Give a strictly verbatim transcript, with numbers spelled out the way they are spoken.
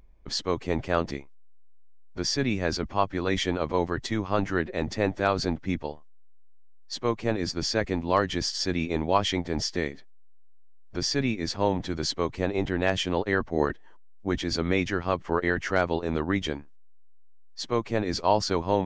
of Spokane County. The city has a population of over two hundred ten thousand people. Spokane is the second largest city in Washington state. The city is home to the Spokane International Airport, which is a major hub for air travel in the region. Spokane is also home